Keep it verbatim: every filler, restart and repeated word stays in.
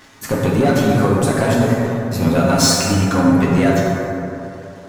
Pediatrii chorób zakaźnych związana z kliniką pediatrii.